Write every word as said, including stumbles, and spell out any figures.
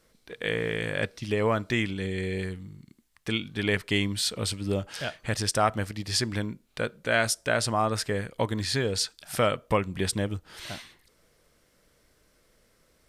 øh, at de laver en del øh, de lave games og så videre ja. her til at starte med, fordi det er simpelthen, der, der, er, der er så meget, der skal organiseres, ja. før bolden bliver snappet. Ja.